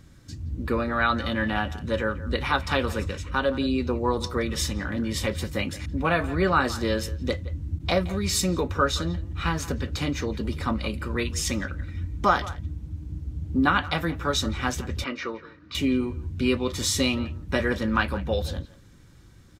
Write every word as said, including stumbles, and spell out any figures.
going around the internet that are that have titles like this, how to be the world's greatest singer, and these types of things. What I've realized is that every single person has the potential to become a great singer, but not every person has the potential to be able to sing better than Michael Bolton.